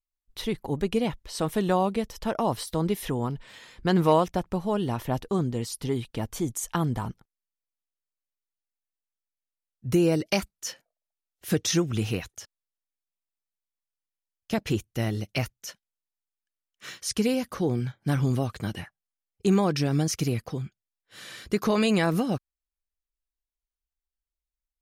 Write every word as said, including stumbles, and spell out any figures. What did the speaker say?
Tryck och begrepp som förlaget tar avstånd ifrån men valt att behålla för att understryka tidsandan. Del ett. Förtrolighet. Kapitel ett. Skrek hon när hon vaknade. I mardrömmen skrek hon. Det kom inga vak.